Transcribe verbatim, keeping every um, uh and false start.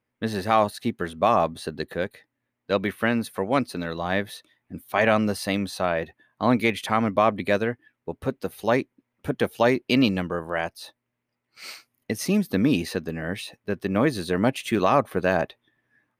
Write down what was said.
Missus Housekeeper's Bob, said the cook. They'll be friends for once in their lives and fight on the same side. I'll engage Tom and Bob together. We'll put the flight put to flight any number of rats. It seems to me, said the nurse, that the noises are much too loud for that.